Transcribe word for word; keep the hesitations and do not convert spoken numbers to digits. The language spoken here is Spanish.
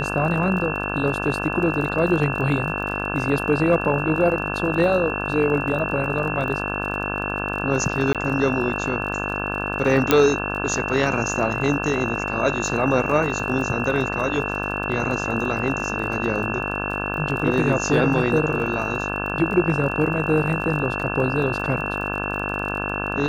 estaba nevando, los testículos del caballo se encogían, y si después se iba para un lugar soleado, se volvían a poner normales. No, es que eso cambió mucho. Por ejemplo, usted podía arrastrar gente en el caballo, se la amarraba y usted comenzaba a andar en el caballo y iba arrastrando a la gente y se la iba llevando. Yo creo que se va a poder meter, por los lados. Yo creo que se va a poder meter gente en los capots de los carros. Eso